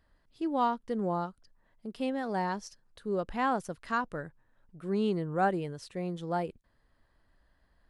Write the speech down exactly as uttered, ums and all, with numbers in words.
He walked and walked, and came at last to a palace of copper, green and ruddy in the strange light.